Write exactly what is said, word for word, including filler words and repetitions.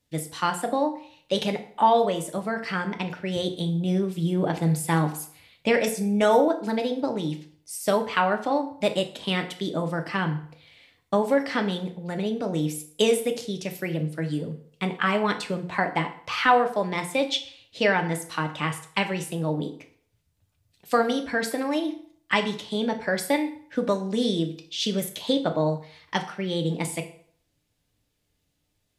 is possible, they can always overcome and create a new view of themselves. There is no limiting belief so powerful that it can't be overcome. Overcoming limiting beliefs is the key to freedom for you, and I want to impart that powerful message here on this podcast every single week. For me personally, I became a person who believed she was capable of creating a